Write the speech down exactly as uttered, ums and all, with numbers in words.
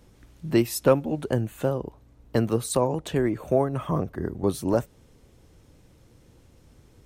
They stumbled and fell, and the solitary horn-honker was left